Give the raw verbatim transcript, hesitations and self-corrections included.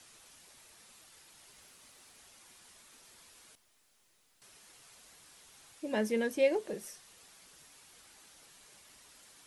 Y más si uno es ciego, pues